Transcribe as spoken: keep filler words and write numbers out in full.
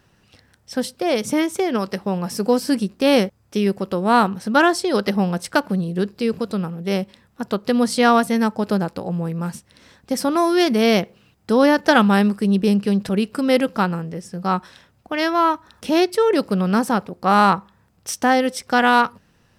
そして先生のお手本がすごすぎてっていうことは素晴らしいお手本が近くにいるっていうことなので、まあ、とっても幸せなことだと思います。で、その上でどうやったら前向きに勉強に取り組めるかなんですが、これは傾聴力のなさとか伝える力、